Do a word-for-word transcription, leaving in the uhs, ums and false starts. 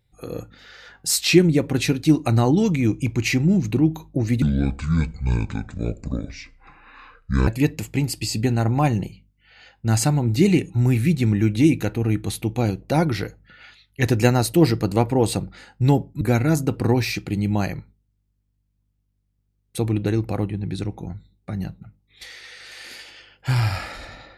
с чем я прочертил аналогию и почему вдруг увидел ответ на этот вопрос. Я... Ответ-то, в принципе, себе нормальный. На самом деле мы видим людей, которые поступают так же. Это для нас тоже под вопросом, но гораздо проще принимаем. Соболь ударил пародию на Безрукова. Понятно.